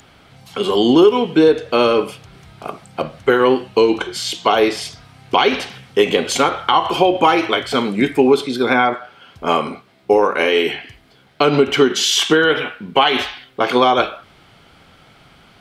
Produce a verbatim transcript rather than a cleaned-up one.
There's a little bit of uh, a barrel oak spice bite. Again, it's not alcohol bite like some youthful whiskey is going to have, um, or a unmatured spirit bite like a lot of